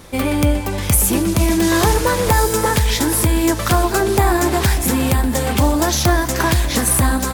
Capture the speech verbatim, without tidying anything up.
Сен мені армандама, шын сүйіп қалғанда да зиянды болашаққа жасама.